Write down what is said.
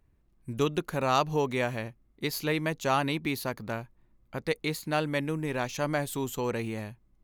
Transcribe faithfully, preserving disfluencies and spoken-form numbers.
ਦੁੱਧ ਖ਼ਰਾਬ ਹੋ ਗਿਆ ਹੈ ਇਸ ਲਈ ਮੈਂ ਚਾਹ ਨਹੀਂ ਪੀ ਸਕਦਾ ਅਤੇ ਇਸ ਨਾਲ ਮੈਨੂੰ ਨਿਰਾਸ਼ਾ ਮਹਿਸੂਸ ਹੋ ਰਹੀ ਹੈ।